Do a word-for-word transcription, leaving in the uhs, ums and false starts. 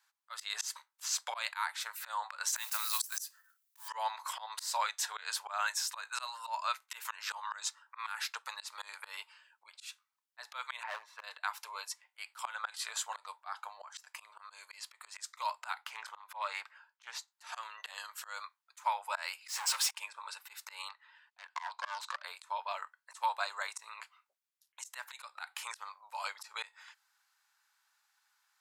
obviously a spy action film, but at the same time there's also this rom-com side to it as well. It's just like there's a lot of different genres mashed up in this movie, which, as both me and Hayden said afterwards, it kind of makes you just want to go back and watch the Kingsman movies, because it's got that Kingsman vibe just toned down from twelve A, since obviously Kingsman was a fifteen and Argyle's got a twelve A rating. It's definitely got that Kingsman vibe to it.